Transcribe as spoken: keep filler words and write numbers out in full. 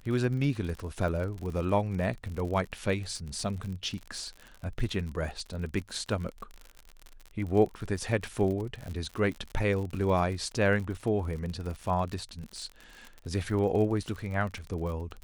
He was a meagre little fellow, with a long neck and a white face and sunken cheeks, a pigeon breast and a big stomach. He walked with his head forward and his great pale blue eyes staring before him into the far distance, as if he were always looking out of the world,